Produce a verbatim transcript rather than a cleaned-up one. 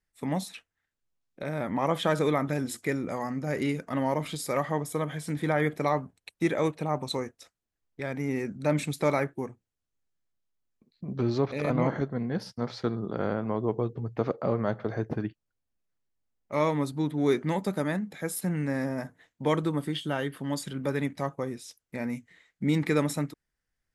في مصر. آه معرفش، عايز اقول عندها السكيل او عندها ايه، انا معرفش الصراحه، بس انا بحس ان في لعيبه بتلعب كتير قوي بتلعب وسايط. يعني ده مش مستوى لعيب كوره. بالظبط، آه انا نوع. واحد من الناس نفس ال- الموضوع، برضه متفق قوي معاك في الحتة دي. اه مظبوط. ونقطه كمان تحس ان آه، برضو مفيش لعيب في مصر البدني بتاعه كويس يعني. مين كده مثلا